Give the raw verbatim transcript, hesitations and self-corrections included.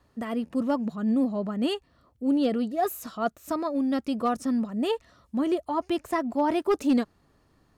इमानदारीपूर्वक भन्नु हो भने, उनीहरू यस हदसम्म उन्नति गर्छन् भन्ने मैले अपेक्षा गरेको थिइनँ।